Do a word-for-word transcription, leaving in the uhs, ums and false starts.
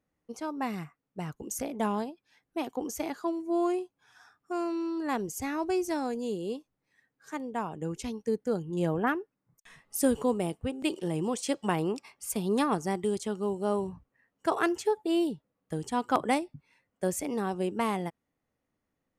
cho bà, bà cũng sẽ đói, mẹ cũng sẽ không vui. Ừm, làm sao bây giờ nhỉ? Khăn đỏ đấu tranh tư tưởng nhiều lắm. Rồi cô bé quyết định lấy một chiếc bánh, xé nhỏ ra đưa cho Gâu Gâu. Cậu ăn trước đi, tớ cho cậu đấy. Tớ sẽ nói với bà là